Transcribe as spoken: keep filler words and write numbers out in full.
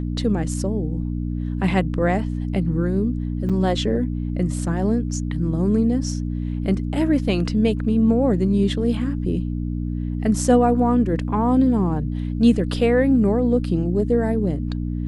to my soul. I had breath and room and leisure and silence and loneliness and everything to make me more than usually happy. And so I wandered on and on, neither caring nor looking whither I went,